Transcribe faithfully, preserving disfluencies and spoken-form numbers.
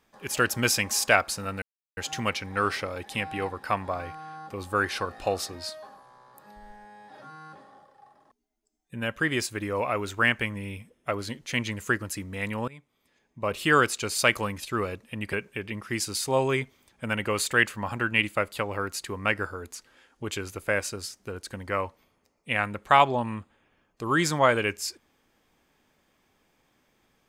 it starts missing steps, and then there, there's too much inertia. It can't be overcome by those very short pulses. In that previous video, I was ramping the, I was changing the frequency manually, but here it's just cycling through it, and you could, it increases slowly, and then it goes straight from one hundred eighty-five kilohertz to a megahertz, which is the fastest that it's going to go. And the problem, the reason why that it's